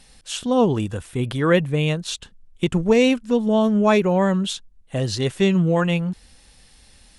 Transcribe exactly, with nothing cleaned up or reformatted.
Slowly the figure advanced. It waved the long white arms, as if in warning.